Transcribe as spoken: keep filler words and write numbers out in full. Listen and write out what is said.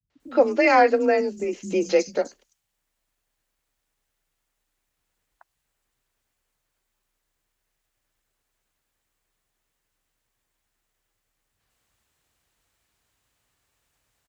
Bu konuda yardımlarınızı isteyecektim.